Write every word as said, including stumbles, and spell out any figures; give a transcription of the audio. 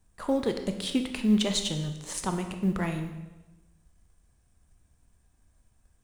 called it acute congestion of the stomach and brain.